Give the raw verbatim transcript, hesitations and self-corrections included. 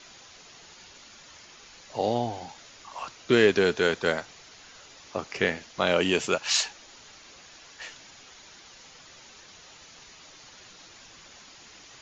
哦，对对对对，OK，蛮有意思的。